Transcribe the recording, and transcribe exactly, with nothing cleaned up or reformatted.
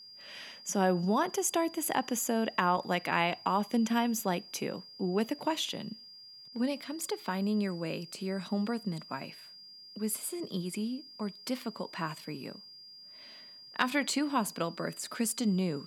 So I want to start this episode out like I oftentimes like to, with a question. When it comes to finding your way to your home birth midwife, was this an easy or difficult path for you? After two hospital births, Kristen knew